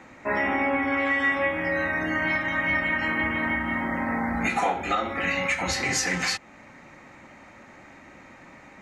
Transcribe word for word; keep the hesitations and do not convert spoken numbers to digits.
E qual o plano para a gente conseguir sair disso?